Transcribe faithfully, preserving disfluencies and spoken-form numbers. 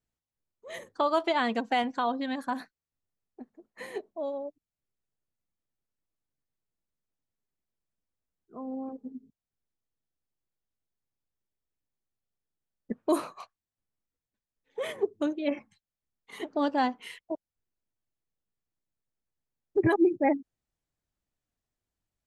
เขาก็ไปอ่านกับแฟนเขาใช่ไหมคะโอ้โอ้โอ้โอเคโอ้ตายเรามีแฟน